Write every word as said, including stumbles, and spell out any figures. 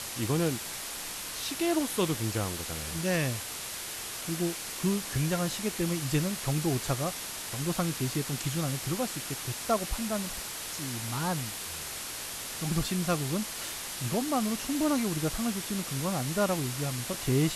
이거는 시계로서도 굉장한 거잖아요. 네. 그리고 그 굉장한 시계 때문에 이제는 경도 오차가 경도상이 제시했던 기준 안에 들어갈 수 있게 됐다고 판단했지만 경도심사국은 이것만으로 충분하게 우리가 상을 줄 수 있는 근거는 아니다라고 얘기하면서 제